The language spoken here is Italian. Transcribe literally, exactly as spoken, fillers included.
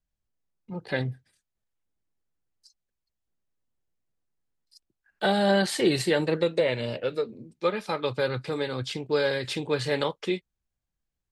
Ok. Eh, sì, sì, andrebbe bene. Eh, v- Vorrei farlo per più o meno cinque sei notti.